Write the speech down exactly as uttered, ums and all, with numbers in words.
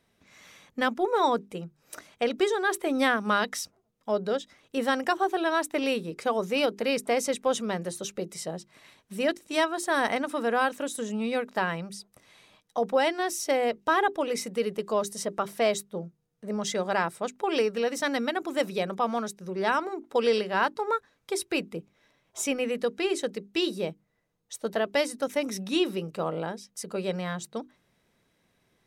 Να πούμε ότι ελπίζω να είστε εννιά max, όντως. Ιδανικά θα ήθελα να είστε λίγοι. Ξέρω, δύο, τρεις, τέσσερις, πόσοι μένετε στο σπίτι σας. Διότι διάβασα ένα φοβερό άρθρο στους New York Times, όπου ένας ε, πάρα πολύ συντηρητικός στις επαφές του δημοσιογράφος, πολύ, δηλαδή σαν εμένα που δεν βγαίνω, πάω μόνο στη δουλειά μου, πολύ λίγα άτομα και σπίτι. Συνειδητοποίησε ότι πήγε στο τραπέζι το Thanksgiving κιόλας της οικογένειάς του